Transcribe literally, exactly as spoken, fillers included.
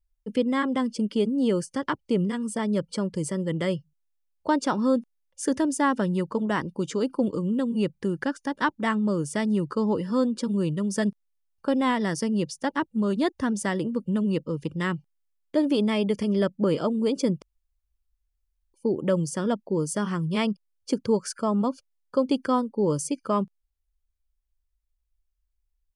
Việt Nam đang chứng kiến nhiều start-up tiềm năng gia nhập trong thời gian gần đây. Quan trọng hơn, sự tham gia vào nhiều công đoạn của chuỗi cung ứng nông nghiệp từ các start-up đang mở ra nhiều cơ hội hơn cho người nông dân. Kona là doanh nghiệp start-up mới nhất tham gia lĩnh vực nông nghiệp ở Việt Nam. Đơn vị này được thành lập bởi ông Nguyễn Trần, phụ đồng sáng lập của Giao hàng nhanh, trực thuộc Scoremox, công ty con của Sitcom.